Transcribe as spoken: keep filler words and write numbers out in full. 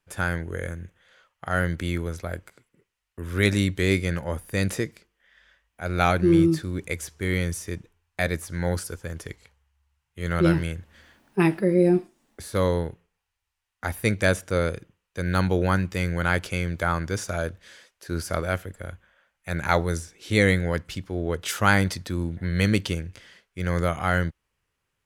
time when R and B was like really big and authentic, allowed mm. me to experience it at its most authentic. You know what yeah, I mean? I agree. Yeah. So I think that's the the number one thing when I came down this side to South Africa, and I was hearing what people were trying to do, mimicking, you know, the R and B.